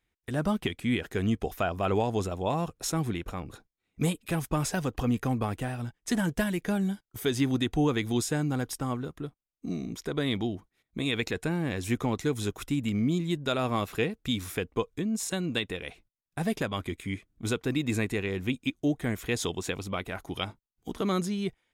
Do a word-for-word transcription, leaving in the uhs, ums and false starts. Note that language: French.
La Banque Q est reconnue pour faire valoir vos avoirs sans vous les prendre. Mais quand vous pensez à votre premier compte bancaire, tu sais, dans le temps à l'école, là, vous faisiez vos dépôts avec vos scènes dans la petite enveloppe. Là. Hum, c'était bien beau. Mais avec le temps, ce vieux compte-là vous a coûté des milliers de dollars en frais, puis vous ne faites pas une scène d'intérêt. Avec la Banque Q, vous obtenez des intérêts élevés et aucun frais sur vos services bancaires courants. Autrement dit,